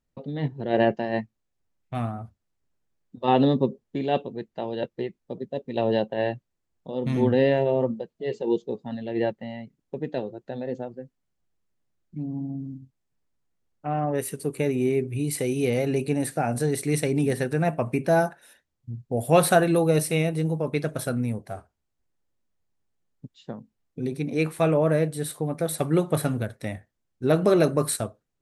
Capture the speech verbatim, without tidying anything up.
में हरा रहता है, हाँ। बाद में प- पीला पपीता हो जाता, पपीता पीला हो जाता है, और हम्म बूढ़े और बच्चे सब उसको खाने लग जाते हैं। पपीता हो सकता है मेरे हिसाब से। हम्म, हाँ वैसे तो खैर ये भी सही है, लेकिन इसका आंसर इसलिए सही नहीं कह सकते ना, पपीता बहुत सारे लोग ऐसे हैं जिनको पपीता पसंद नहीं होता। अच्छा। लेकिन एक फल और है जिसको मतलब सब लोग पसंद करते हैं, लगभग लगभग सब।